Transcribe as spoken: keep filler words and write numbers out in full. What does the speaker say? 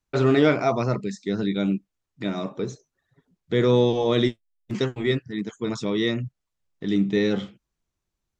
Barcelona iba a pasar, pues, que iba a salir gan- ganador, pues. Pero el Inter muy bien, el Inter fue demasiado bien. El Inter.